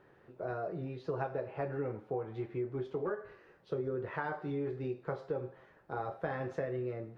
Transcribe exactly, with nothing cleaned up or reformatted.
Uh, you still have that headroom for the G P U boost to work, so you would have to use the custom uh, fan setting and